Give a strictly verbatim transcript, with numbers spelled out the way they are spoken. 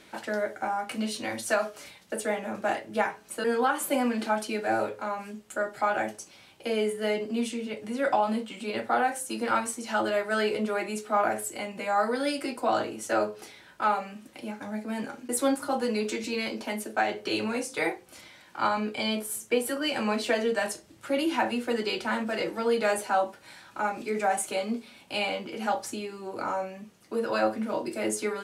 after uh, conditioner, so that's random, but yeah. So the last thing I'm going to talk to you about um, for a product is the Neutrogena. These are all Neutrogena products. You can obviously tell that I really enjoy these products and they are really good quality, so um, yeah, I recommend them. This one's called the Neutrogena Intensified Day Moisture, um, and it's basically a moisturizer that's pretty heavy for the daytime, but it really does help um, your dry skin, and it helps you um, with oil control because you're really